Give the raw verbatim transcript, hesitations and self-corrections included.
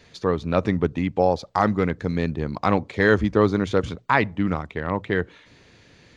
throws nothing but deep balls, I'm going to commend him. I don't care if he throws interceptions. I do not care. I don't care